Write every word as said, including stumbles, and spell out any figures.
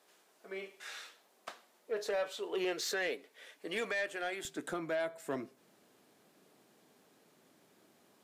I mean, it's absolutely insane. Can you imagine, I used to come back from